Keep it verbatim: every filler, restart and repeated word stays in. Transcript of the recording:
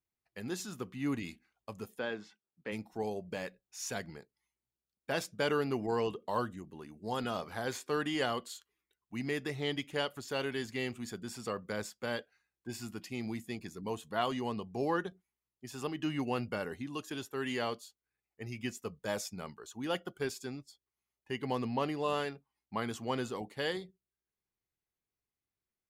And this is the beauty of the Fez Bankroll Bet segment. Best bettor in the world, arguably, one of, has thirty outs. We made the handicap for Saturday's games. We said, this is our best bet. This is the team we think is the most value on the board. He says, let me do you one better. He looks at his thirty outs, and he gets the best number. So we like the Pistons. Take them on the money line. Minus one is okay.